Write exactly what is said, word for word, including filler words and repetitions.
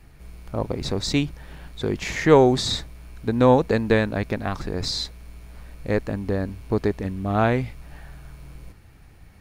Okay, so see, so it shows the note, and then I can access it and then put it in my